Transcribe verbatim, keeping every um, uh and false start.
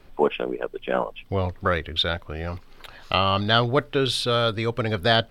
fortunately, we have the challenge. Well, right, exactly, yeah. Um, now, what does uh, the opening of that